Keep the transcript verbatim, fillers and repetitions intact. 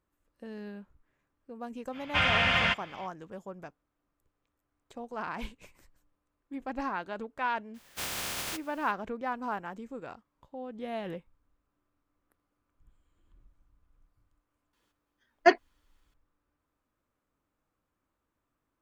เออคือบางทีก็ไม่แน่ใจว่าเป็นคนขวัญอ่อนหรือเป็นคนแบบโชคร้าย มีปัญหากับทุกการมีปัญหากับทุกยานพาหนะที่ฝึกอะโคตรแย่เลย